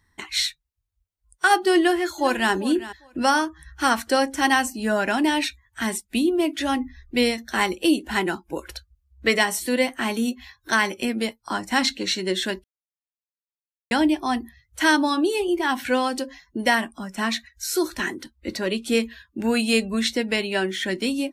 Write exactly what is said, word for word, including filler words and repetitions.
عبدالله خرمی و هفتاد تن از یارانش از بیم جان به قلعه پناه برد. به دستور علی قلعه به آتش کشیده شد. یان آن تمامی این افراد در آتش سوختند، به طوری که بوی گوشت بریان شده